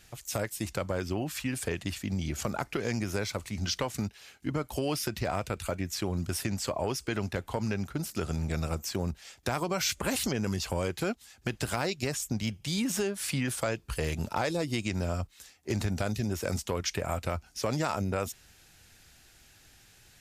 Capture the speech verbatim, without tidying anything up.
zeigt sich dabei so vielfältig wie nie. Von aktuellen gesellschaftlichen Stoffen über große Theatertraditionen bis hin zur Ausbildung der kommenden Künstlerinnengeneration. Darüber sprechen wir nämlich heute mit drei Gästen, die diese Vielfalt prägen. Ayla Yegener, Intendantin des Ernst-Deutsch-Theater, Sonja Anders,